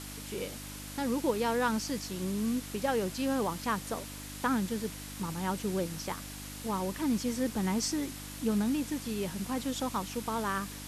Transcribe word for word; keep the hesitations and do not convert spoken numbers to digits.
决。那如果要让事情比较有机会往下走，当然就是妈妈要去问一下，哇，我看你其实本来是有能力自己很快就收好书包啦，